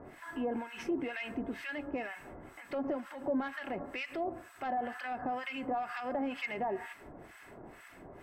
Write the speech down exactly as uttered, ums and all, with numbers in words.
y el municipio, las instituciones quedan. Entonces, un poco más de respeto para los trabajadores y trabajadoras en general.